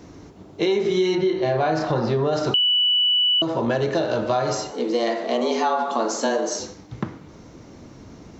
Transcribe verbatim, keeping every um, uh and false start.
A V A did advise consumers to for medical advice if they have any health concerns.